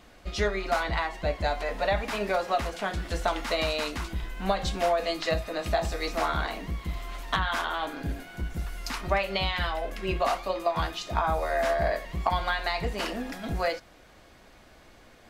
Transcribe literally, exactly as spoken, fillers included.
jury line aspect of it, but Everything Girls Love has turned into something much more than just an accessories line. Um, right now, we've also launched our online magazine, mm-hmm. which